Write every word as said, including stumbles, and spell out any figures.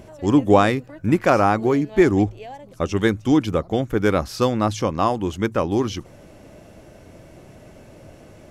Uruguai, Nicarágua e Peru. A juventude da Confederação Nacional dos Metalúrgicos